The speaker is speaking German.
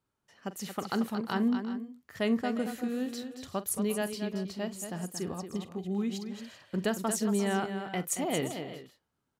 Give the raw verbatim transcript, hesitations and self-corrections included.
hat sich von Anfang an kränker gefühlt, trotz negativen Tests. Da hat sie überhaupt nicht beruhigt. Und das, was sie mir erzählt,